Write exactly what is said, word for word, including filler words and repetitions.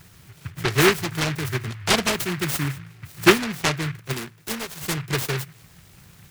Voor heel veel klanten is dit een arbeidsintensief, binnenvattend en een inefficiënt proces